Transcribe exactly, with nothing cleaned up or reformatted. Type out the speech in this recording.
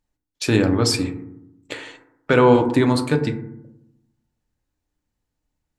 Sí, algo así. Pero digamos que a ti,